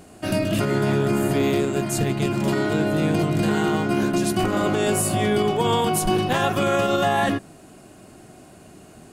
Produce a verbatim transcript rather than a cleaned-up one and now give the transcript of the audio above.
You feel it taking hold of you now. Just promise you won't ever let